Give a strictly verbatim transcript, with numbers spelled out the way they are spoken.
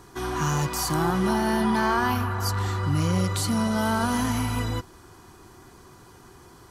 Hot summer nights, mid-July.